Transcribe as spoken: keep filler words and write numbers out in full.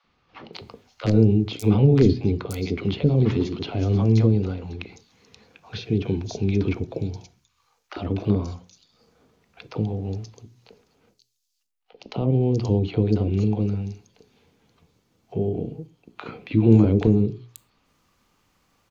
나는 지금 한국에 있으니까 이게 좀 체감이 되지. 자연 환경이나 이런 게 확실히 좀 공기도 좋고 다르구나 했던 거고. 따로 더 기억에 남는 거는 뭐 그 미국 말고는